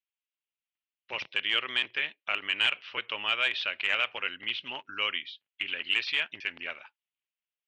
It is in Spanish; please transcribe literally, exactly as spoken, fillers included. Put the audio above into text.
Posteriormente, Almenar fue tomada y saqueada por el mismo Loris, y la iglesia incendiada.